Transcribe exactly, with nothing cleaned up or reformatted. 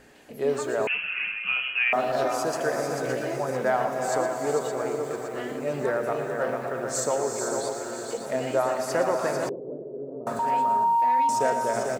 Israel. As Sister Amy pointed out so beautifully in there about praying for the soldiers, and uh, several things said that.